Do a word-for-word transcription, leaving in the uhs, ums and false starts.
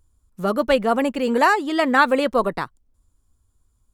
வகுப்பை கவனிக்கிறீங்களா இல்ல நான் வெளிய போகட்டா?